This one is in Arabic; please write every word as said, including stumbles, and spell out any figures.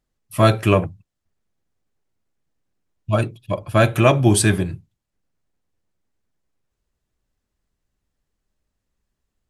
فايت كلاب. فايت فايت كلاب و7.